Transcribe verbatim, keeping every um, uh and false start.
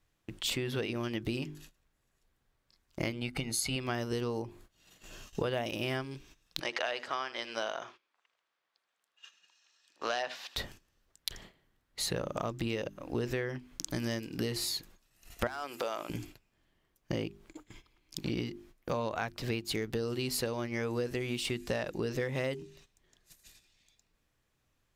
choose what you want to be. And you can see my little what I am like icon in the left. So I'll be a wither, and then this brown bone, like, it all activates your ability. So when you're a wither, you shoot that wither head.